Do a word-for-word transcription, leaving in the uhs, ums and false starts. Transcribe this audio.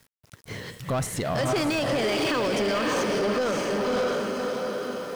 瓜小。而且你也可以来看我这东西，我跟